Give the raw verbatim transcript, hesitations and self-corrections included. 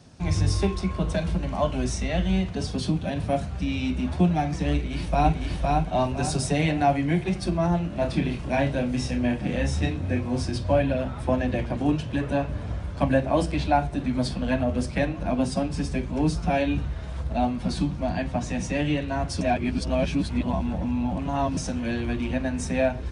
Es ist siebzig Prozent von dem Auto ist Serie, das versucht einfach die, die Tourenwagen-Serie, die ich fahre, ich fahr, ähm, das so seriennah wie möglich zu machen. Natürlich breiter, ein bisschen mehr P S, hinten der große Spoiler, vorne der Carbon-Splitter, komplett ausgeschlachtet, wie man es von Rennautos kennt, aber sonst ist der Großteil, ähm, versucht man einfach sehr seriennah zu. Ja, wir müssen neue Schluss, die um, um, um haben, weil, weil die Rennen sehr